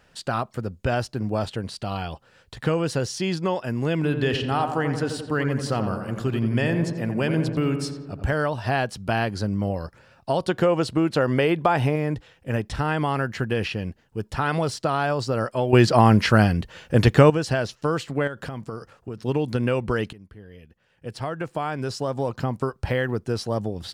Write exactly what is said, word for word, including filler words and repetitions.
stop for the best in Western style. Tecovas has seasonal and limited edition offerings this spring and summer, including men's and women's boots, apparel, hats, bags, and more. All Tecovas boots are made by hand in a time-honored tradition with timeless styles that are always on trend. And Tecovas has first wear comfort with little to no break-in period. It's hard to find this level of comfort paired with this level of